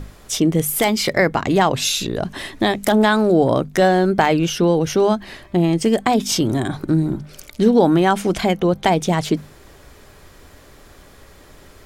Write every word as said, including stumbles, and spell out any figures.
琴的三十二把钥匙啊。那刚刚我跟白瑜说，我说，嗯，这个爱情啊，嗯，如果我们要付太多代价去